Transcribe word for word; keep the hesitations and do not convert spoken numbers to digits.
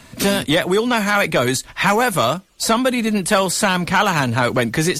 Uh, yeah, we all know how it goes. However, somebody didn't tell Sam Callahan how it went, because it's